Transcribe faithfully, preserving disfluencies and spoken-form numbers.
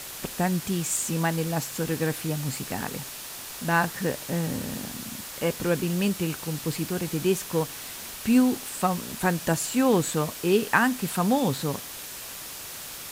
importantissima nella storiografia musicale. Bach eh, è probabilmente il compositore tedesco più fa- fantasioso e anche famoso